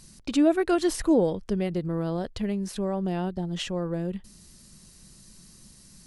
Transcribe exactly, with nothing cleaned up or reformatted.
Did you ever go to school? Demanded Marilla, turning the Sorrel Mare down the shore road.